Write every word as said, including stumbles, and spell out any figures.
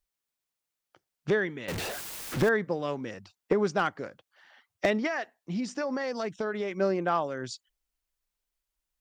very mid, very below mid. It was not good. And yet he still made like thirty-eight million dollars.